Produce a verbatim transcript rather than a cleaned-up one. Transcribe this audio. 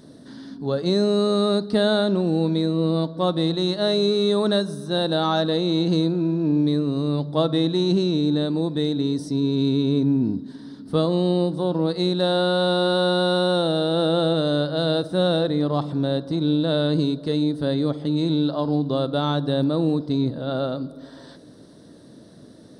وإن كانوا من قبل أن ينزل عليهم من قبله لمبلسين فانظر إلى آثار رحمة الله كيف يحيي الأرض بعد موتها